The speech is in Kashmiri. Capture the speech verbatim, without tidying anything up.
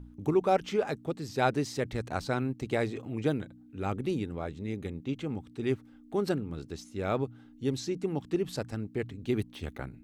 گلوکار چھِ اَکہِ کھۄتہٕ زِیٛادٕ سٮ۪ٹ ہٮ۪تھ آسان تِکیٛازِ اوٚنٛگجن لاگنہٕ یِنہٕ واجیٚنہِ گھنٹی چھِ مُختٔلِف کُنٛزن منٛز دٔستِیاب، ییٚمہِ سۭتۍ تِم مُختٔلِف سطحن پٮ۪ٹھ گٮ۪وِتھ چھِ ہٮ۪کان۔